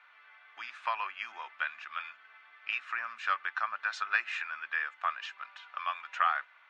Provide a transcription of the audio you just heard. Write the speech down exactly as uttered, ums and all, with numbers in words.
We follow you, O Benjamin. Ephraim shall become a desolation in the day of punishment among the tribes.